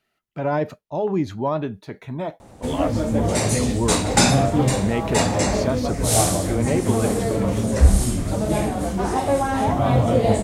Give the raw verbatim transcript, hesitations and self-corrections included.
but I've always wanted to connect the work and make it accessible to enable it to